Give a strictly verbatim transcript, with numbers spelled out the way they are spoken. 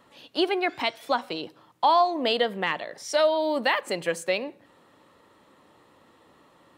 Even your pet Fluffy, all made of matter. So that's interesting.